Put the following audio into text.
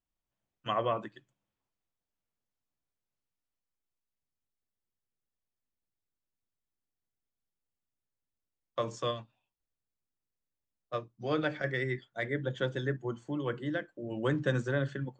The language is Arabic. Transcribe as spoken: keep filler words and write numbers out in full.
مع بعض كده. خلصان. طب بقول لك حاجه ايه، اجيب لك شويه اللب والفول واجي لك و... وانت نزل لنا فيلم